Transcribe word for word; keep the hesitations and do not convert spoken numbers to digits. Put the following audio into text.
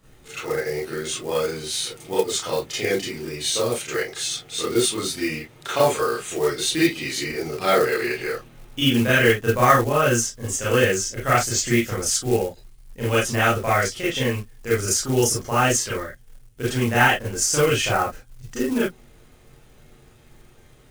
Toy Anchors was what was called Tanty Lee Soft Drinks. So this was the cover for the speakeasy in the bar area here. Even better, the bar was, and still is, across the street from a school. In what's now the bar's kitchen, there was a school supplies store. Between that and the soda shop, it didn't...